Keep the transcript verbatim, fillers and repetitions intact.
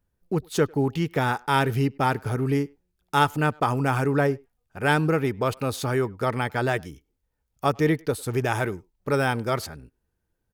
उच्चकोटीका RV पार्कहरूले आफ्ना पाहुनाहरूलाई राम्ररी बस्न सहयोग गर्नाका लागि अतिरिक्त सुविधाहरू प्रदान गर्छन्।